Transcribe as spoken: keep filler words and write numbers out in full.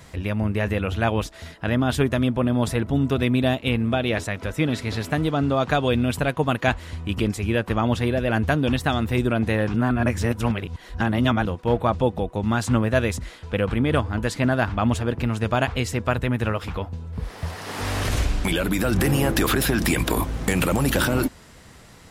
el Día Mundial de los Lagos. Además, hoy también ponemos el punto de mira en varias actuaciones que se están llevando a cabo en nuestra comarca y que enseguida te vamos a ir adelantando en este avance y durante el Nanarex Drumeri. Anaña malo, poco a poco, con más novedades. Pero primero, antes que nada, vamos a ver qué nos depara ese parte meteorológico. Milar Vidal Denia te ofrece el tiempo. En Ramón y Cajal